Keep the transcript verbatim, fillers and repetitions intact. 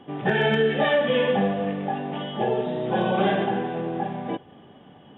헬레니